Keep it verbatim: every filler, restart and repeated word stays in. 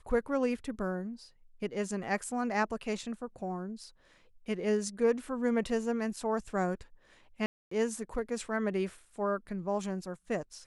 quick relief to burns. It is an excellent application for corns. It is good for rheumatism and sore throat, and is the quickest remedy for convulsions or fits.